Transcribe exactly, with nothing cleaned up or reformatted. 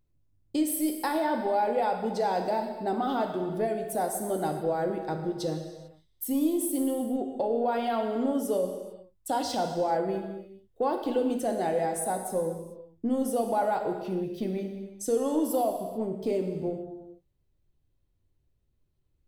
Isi ahịa Buhari Abuja aga na Mahadum Veritas nọ na Buhari Abuja, tinye isi n'ugwu ọwụwa anyanwụ n'ụzọ Tasha Buhari, kwụọ kilomita narị asatọ n'ụzọ gbara okirikiri, soro ụzọ ọpụpụ nke mbụ.